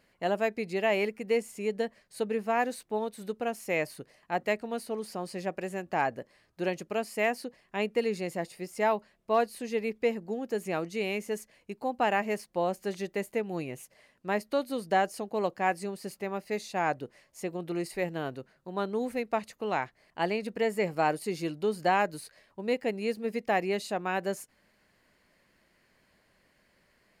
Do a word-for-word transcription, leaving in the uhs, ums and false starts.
Ela vai pedir a ele que decida sobre vários pontos do processo, até que uma solução seja apresentada. Durante o processo, a inteligência artificial pode sugerir perguntas em audiências e comparar respostas de testemunhas. Mas todos os dados são colocados em um sistema fechado, segundo Luiz Fernando, uma nuvem particular. Além de preservar o sigilo dos dados, o mecanismo evitaria chamadas